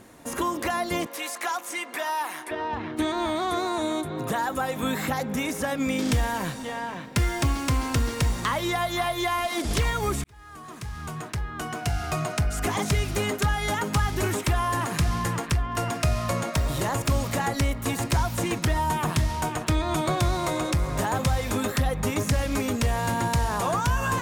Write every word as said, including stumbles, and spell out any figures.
Сколько лет искал тебя, м-м-м. Давай выходи за меня. Ай-яй-яй-яй, девушка, скажи, где твоя подружка? Я сколько лет искал тебя, м-м-м. Давай выходи за меня.